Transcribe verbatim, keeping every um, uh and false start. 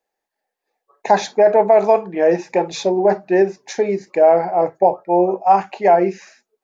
Casgliad o farddoniaeth gan sylwedydd, treiddgar ar bobl ac iaith.